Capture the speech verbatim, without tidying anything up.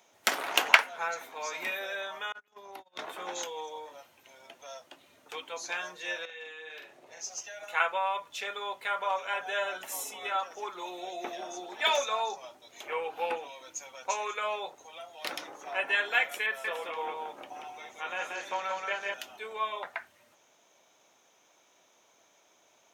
حرفای من و تو دو تا پنجره کباب چلو کباب عدل سیا پولو یولو یوهو پولو عدل لکست سولو من از تونم دنه دوو